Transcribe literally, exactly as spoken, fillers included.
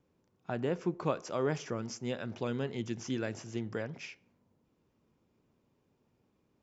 are there food courts or restaurants near Employment Agency Licensing Branch